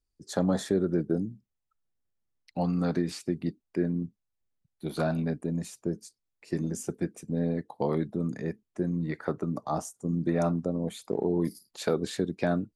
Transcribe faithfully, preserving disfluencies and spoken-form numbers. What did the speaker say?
çamaşır dedin. Onları işte gittin, düzenledin işte kirli sepetine koydun, ettin, yıkadın, astın bir yandan o işte o çalışırken